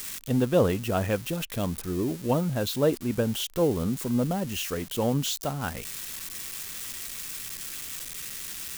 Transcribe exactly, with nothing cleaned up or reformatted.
In the village I have just come through, one has lately been stolen from the magistrate's own sty.